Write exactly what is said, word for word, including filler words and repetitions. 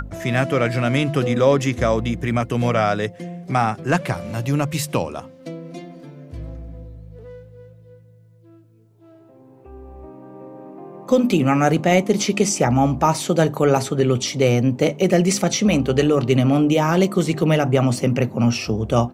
Finato ragionamento di logica o di primato morale, ma la canna di una pistola. Continuano a ripeterci che siamo a un passo dal collasso dell'Occidente e dal disfacimento dell'ordine mondiale così come l'abbiamo sempre conosciuto.